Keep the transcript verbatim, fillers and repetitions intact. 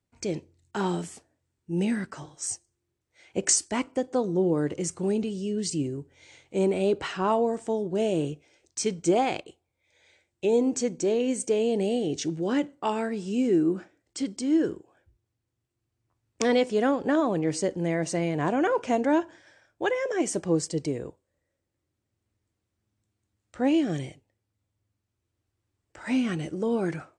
of miracles. Expect that the Lord is going to use you in a powerful way today. In today's day and age, what are you to do? And if you don't know and you're sitting there saying, I don't know, Kendra, what am I supposed to do? Pray on it. Pray on it. Lord,